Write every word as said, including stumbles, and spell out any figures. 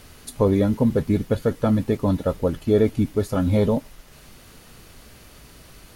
podían competir perfectamente contra cualquier equipo extranjero.